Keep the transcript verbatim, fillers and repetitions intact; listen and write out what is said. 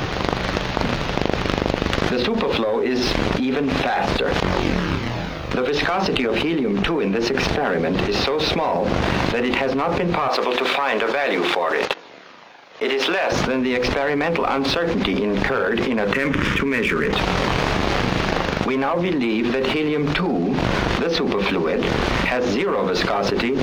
The superflow is even faster. The viscosity of helium two in this experiment is so small that it has not been possible to find a value for it. It is less than the experimental uncertainty incurred in attempts to measure it. We now believe that helium two, the superfluid, has zero viscosity